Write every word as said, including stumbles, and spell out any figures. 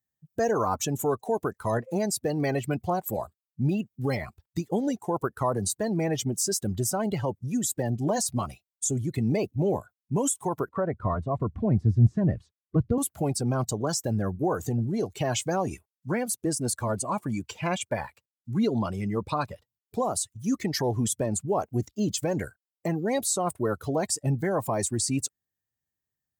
better option for a corporate card and spend management platform. Meet Ramp, the only corporate card and spend management system designed to help you spend less money so you can make more. Most corporate credit cards offer points as incentives, but those points amount to less than their worth in real cash value. Ramp's business cards offer you cash back, real money in your pocket. Plus, you control who spends what with each vendor. And Ramp software collects and verifies receipts